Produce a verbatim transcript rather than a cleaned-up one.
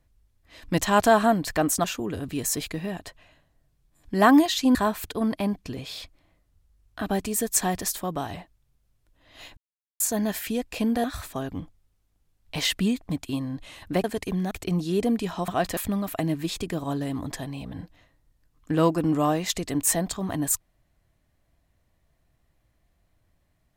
Mit harter Hand, ganz nach Schule, wie es sich gehört. Lange schien Kraft unendlich, aber diese Zeit ist vorbei. Seine vier Kinder nachfolgen. Er spielt mit ihnen, weg wird ihm nackt in jedem die Hoffnung auf eine wichtige Rolle im Unternehmen. Logan Roy steht im Zentrum eines